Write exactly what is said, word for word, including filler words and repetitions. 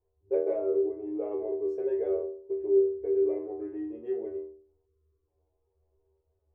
Dakar woni lamorgo Sénégal ko toon kadi lamorgo leydi ndi woni